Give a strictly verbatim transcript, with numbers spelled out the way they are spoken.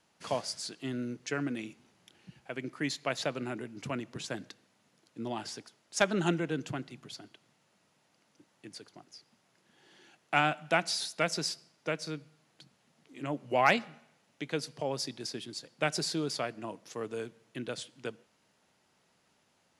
costs in Germany have increased by seven hundred twenty percent in the last six, seven hundred twenty percent in six months. Uh, that's, that's a, that's a, you know, why? Because of policy decisions. That's a suicide note for the, industri the